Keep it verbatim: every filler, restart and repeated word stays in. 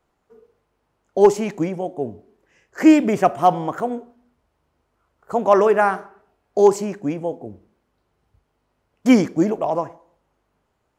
Oxy quý vô cùng. Khi bị sập hầm mà không không có lối ra, oxy quý vô cùng. Chỉ quý lúc đó thôi.